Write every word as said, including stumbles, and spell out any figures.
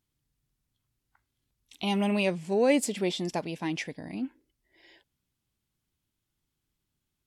And when we avoid situations that we find triggering,